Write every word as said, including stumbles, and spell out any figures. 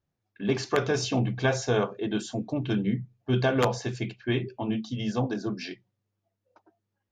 L'exploitation du classeur et de son contenu peut alors s'effectuer en utilisant des objets.